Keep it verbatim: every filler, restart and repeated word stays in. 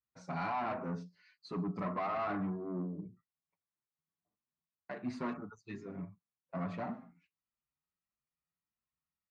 engraçadas sobre o trabalho. Isso ajuda às vezes a relaxar?